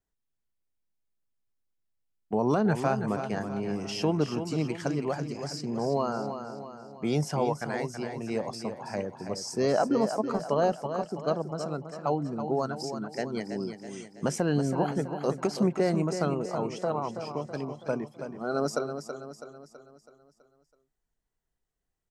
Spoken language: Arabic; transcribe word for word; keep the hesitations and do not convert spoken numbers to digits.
والله انا فاهمك، يعني الشغل الروتيني بيخلي الواحد يحس ان هو بينسى هو كان عايز يعمل ايه اصلا في حياته. بس قبل ما تفكر تغير، فكرت تجرب مثلا تحول من جوه نفس المكان؟ يعني مثلا نروح قسم تاني مثلا، او اشتغل على مشروع تاني مختلف. يعني انا مثلا